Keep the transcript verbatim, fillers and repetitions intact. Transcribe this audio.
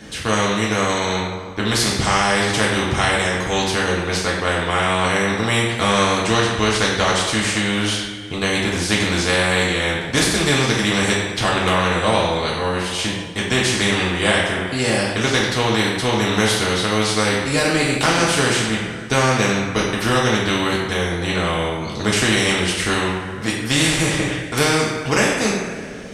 It's from, you know, they're missing pies. They try to do a pie damn culture and miss like by a mile. And I mean, uh, George Bush like dodged two shoes. You know, he did the zig and the zag, and this thing didn't look like it even hit Charlie Lauren at all. Like, or she, it did, she didn't even react. It, yeah. It looked like it totally, it totally missed her. So it was like, you gotta make it. I'm not sure it should be done, and but if you're gonna do it, then you know, make sure your aim is true. The, the, the what I think